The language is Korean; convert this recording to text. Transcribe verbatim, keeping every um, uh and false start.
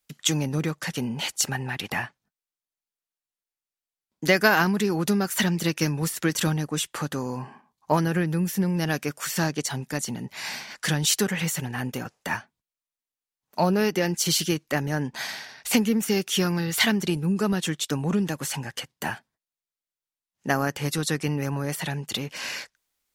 집중에 노력하긴 했지만 말이다. 내가 아무리 오두막 사람들에게 모습을 드러내고 싶어도 언어를 능수능란하게 구사하기 전까지는 그런 시도를 해서는 안 되었다. 언어에 대한 지식이 있다면 생김새의 기형을 사람들이 눈감아줄지도 모른다고 생각했다. 나와 대조적인 외모의 사람들이